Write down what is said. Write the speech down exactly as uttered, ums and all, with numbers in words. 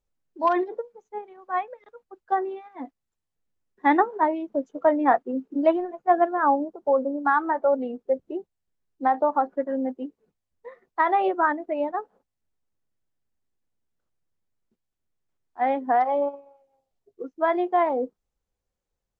बोलने तुम किससे रही हो भाई, मेरा तो खुद का नहीं है। है ना, मैं भी खुद को करनी आती, लेकिन वैसे अगर मैं आऊंगी तो बोल दूंगी मैम मैं तो लीव पे थी, मैं तो हॉस्पिटल में थी। है ना, ये बहाने सही है ना। अरे हाय, उस वाली का है।